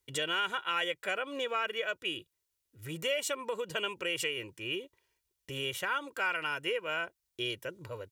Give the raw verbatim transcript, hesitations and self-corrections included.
जनाः आयकरं निवार्य अपि विदेशं बहु धनं प्रेषयन्ति, तेषां कारणादेव एतत् भवति।